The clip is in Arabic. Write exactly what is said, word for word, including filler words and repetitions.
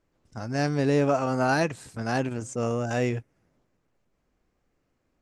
هنعمل ايه بقى؟ ما انا عارف، ما انا عارف، بس والله ايوه.